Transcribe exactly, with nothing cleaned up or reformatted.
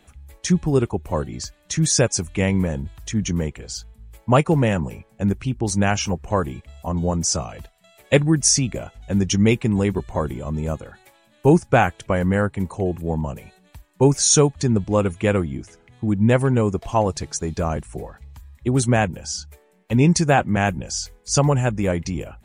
Two political parties, two sets of gangmen, two Jamaicas. Michael Manley and the People's National Party on one side. Edward Seaga and the Jamaican Labour Party on the other. Both backed by American Cold War money. Both soaked in the blood of ghetto youth who would never know the politics they died for. It was madness. And into that madness, someone had the idea.